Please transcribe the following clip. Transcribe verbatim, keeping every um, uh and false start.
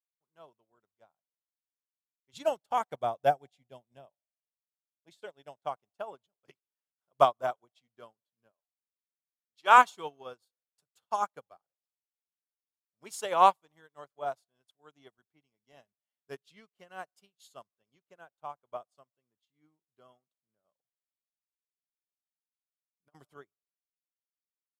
know the Word of God. Because you don't talk about that which you don't know. We certainly don't talk intelligently about that which you don't know. Joshua was to talk about it. We say often here at Northwest, and it's worthy of repeating again, that you cannot teach something, you cannot talk about something that you don't know. Number three,